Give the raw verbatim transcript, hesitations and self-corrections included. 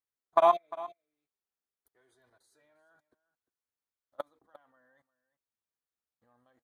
pi goes in the center of the primary. You want to make